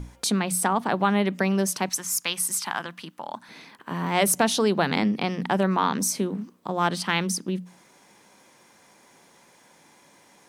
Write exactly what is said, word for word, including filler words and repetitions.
to myself, I wanted to bring those types of spaces to other people, uh, especially women and other moms who a lot of times we've